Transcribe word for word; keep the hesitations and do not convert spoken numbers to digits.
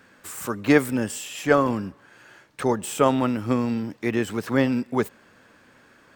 forgiveness shown towards someone whom it is within, with